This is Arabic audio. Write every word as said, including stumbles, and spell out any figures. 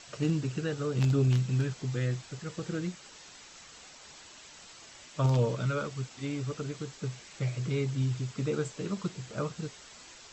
ترند كده اللي هو اندومي اندومي في كوبايات، فاكر الفترة دي؟ اه انا بقى كنت ايه الفترة دي، كنت في اعدادي في ابتدائي، بس تقريبا كنت في اواخر